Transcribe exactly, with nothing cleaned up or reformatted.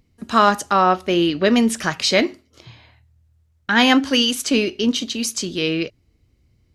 part of the women's collection, I am pleased to introduce to you